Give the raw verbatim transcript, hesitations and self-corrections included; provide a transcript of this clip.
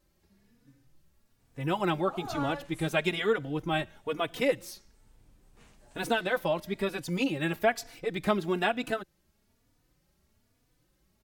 They know when I'm working too much because I get irritable with my with my kids. And it's not their fault, it's because it's me. And it affects, it becomes, when that becomes